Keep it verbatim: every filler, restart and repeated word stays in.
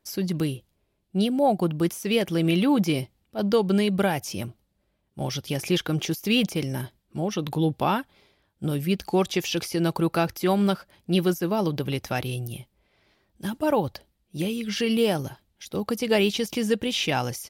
судьбы. Не могут быть светлыми люди, подобные братьям. Может, я слишком чувствительна, может, глупа, но вид корчившихся на крюках темных не вызывал удовлетворения. Наоборот, я их жалела, что категорически запрещалось.